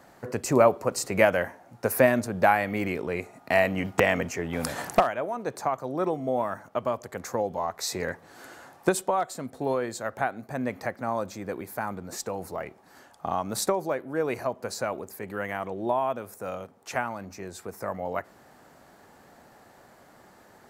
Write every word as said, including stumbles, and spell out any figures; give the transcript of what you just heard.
The two outputs together, the fans would die immediately and you'd damage your unit. All right, I wanted to talk a little more about the control box here. This box employs our patent-pending technology that we found in the Stovelight. Um, the Stovelight really helped us out with figuring out a lot of the challenges with thermoelectric.